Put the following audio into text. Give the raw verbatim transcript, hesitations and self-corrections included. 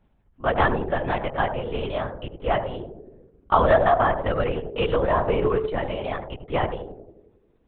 बदामी कर्नाटकातील लेण्या इत्यादी, औरंगाबाद जवळील एलोरा वेरूळच्या लेण्या इत्यादी.